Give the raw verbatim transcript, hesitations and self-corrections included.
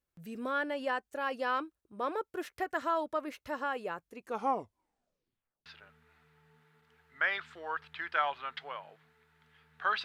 विमानयात्रायां मम पृष्ठतः उपविष्टः यात्रिकः May fourth, twenty twelve